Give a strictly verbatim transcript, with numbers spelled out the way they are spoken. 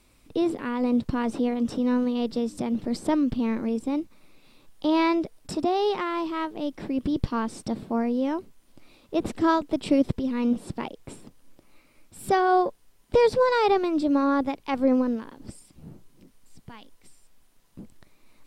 Is Island Paws here on Teen Only Ages Den for some apparent reason. And today I have a creepypasta for you. It's called The Truth Behind Spikes. So, there's one item in Jamaa that everyone loves. Spikes.